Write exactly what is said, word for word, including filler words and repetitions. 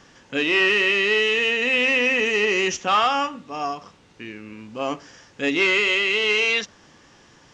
וישתבח בו ויש